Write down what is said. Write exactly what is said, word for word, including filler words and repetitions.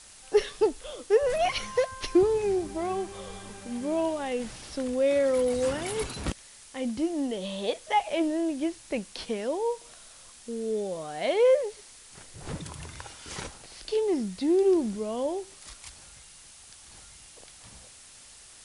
This is two, bro. Bro, I swear, what? I didn't hit that and then it gets the kill? What? This game is doo-doo, bro.